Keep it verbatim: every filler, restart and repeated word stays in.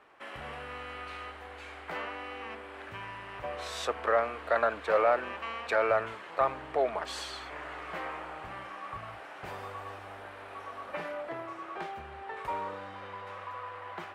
Seberang kanan jalan, Jalan Tampomas.